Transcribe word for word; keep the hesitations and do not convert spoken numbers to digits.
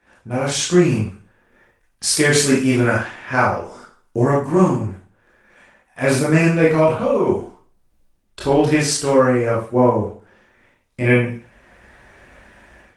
not a scream, scarcely even a howl or a groan, as the man they called Ho told his story of woe in an